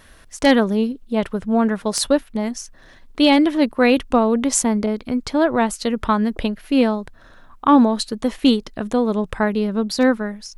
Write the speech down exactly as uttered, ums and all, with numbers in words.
Steadily, yet with wonderful swiftness, the end of the great bow descended until it rested upon the pink field, almost at the feet of the little party of observers.